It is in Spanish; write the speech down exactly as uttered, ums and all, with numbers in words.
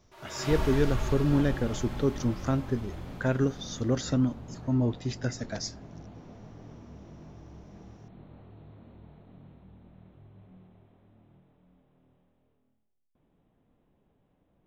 Así apoyó la fórmula que resultó triunfante de Carlos Solórzano y Juan Bautista Sacasa.